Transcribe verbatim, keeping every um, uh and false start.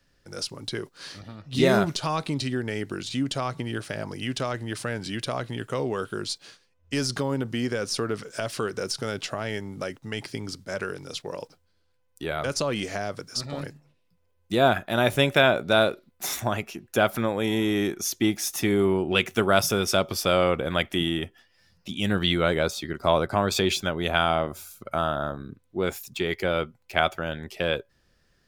in this one too. Mm-hmm. You yeah. talking to your neighbors, you talking to your family, you talking to your friends, you talking to your coworkers is going to be that sort of effort that's going to try and like make things better in this world. Yeah. That's all you have at this mm-hmm. point. Yeah. And I think that that like definitely speaks to like the rest of this episode and like the the interview, I guess you could call it, the conversation that we have um, with Jacob, Catherine, Kit.